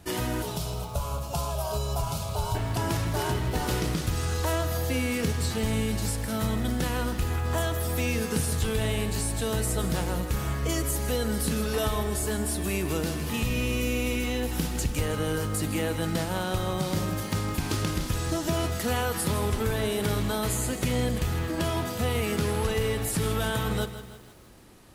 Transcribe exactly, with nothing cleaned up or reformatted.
Change is coming now. I feel the strangest joy somehow. It's been too long since we were here. Together, together now. The clouds won't rain on us again. No pain awaits around the